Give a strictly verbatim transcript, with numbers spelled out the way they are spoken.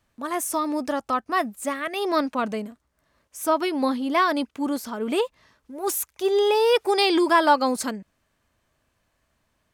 मलाई समुद्र तटमा जानै मन पर्दैन। सबै महिला अनि पुरुषहरूले मुस्किलले कुनै लुगा लगाउँछन्।